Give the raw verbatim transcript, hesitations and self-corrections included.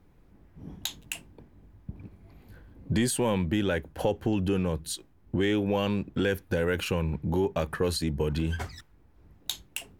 This one be like purple donut, where one left direction go across the body.